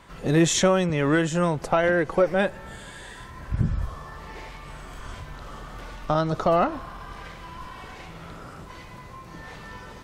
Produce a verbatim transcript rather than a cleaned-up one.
It is showing the original tire equipment on the car.